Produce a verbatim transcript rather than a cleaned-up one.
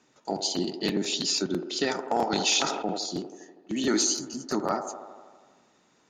Charpentier est le fils de Pierre-Henri Charpentier, lui aussi lithographe.